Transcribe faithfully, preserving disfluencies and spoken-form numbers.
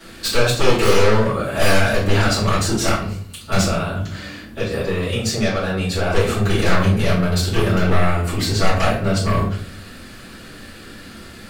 Største gave er, at vi har så meget tid sammen. Altså, at, at en ting er, hvordan ens hverdag fungerer, afhængig af, om man er studerende eller fuldtidsarbejdende og sådan noget.